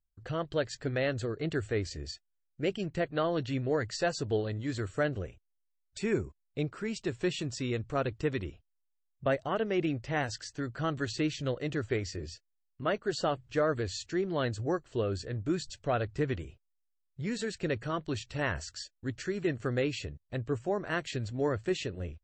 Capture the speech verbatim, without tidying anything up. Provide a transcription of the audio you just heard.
complex commands or interfaces, making technology more accessible and user-friendly. two. Increased efficiency and productivity. By automating tasks through conversational interfaces, Microsoft Jarvis streamlines workflows and boosts productivity. Users can accomplish tasks, retrieve information, and perform actions more efficiently,